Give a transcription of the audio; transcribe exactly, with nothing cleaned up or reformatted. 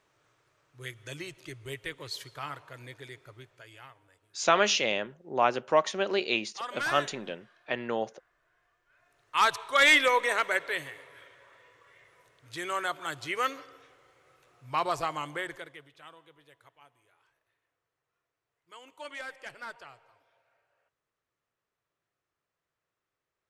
वो एक दलित के बेटे को स्वीकार करने के लिए कभी तैयार नहीं। Somersham lies approximately east of Huntingdon and north. आज कई लोग यहाँ बैठे हैं जिन्होंने अपना जीवन बाबा साहब आंबेडकर के विचारों के पीछे खपा दिया है। मैं उनको भी आज कहना चाहता हूं,